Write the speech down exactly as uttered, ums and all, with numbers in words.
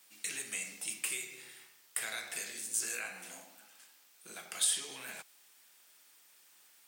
elementi che caratterizzeranno la passione,